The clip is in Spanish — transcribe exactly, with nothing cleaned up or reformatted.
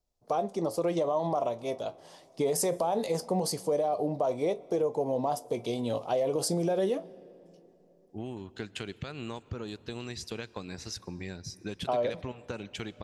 pan que nosotros llamamos marraqueta, que ese pan es como si fuera un baguette, pero como más pequeño. ¿Hay algo similar allá? Uh, que el choripán no, pero yo tengo una historia con esas comidas. De hecho, A te quería ver. preguntar, ¿el choripán